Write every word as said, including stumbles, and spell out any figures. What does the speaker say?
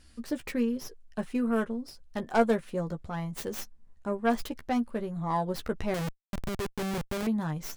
groups of trees, a few hurdles, and other field appliances, a rustic banqueting hall was prepared. It was very nice.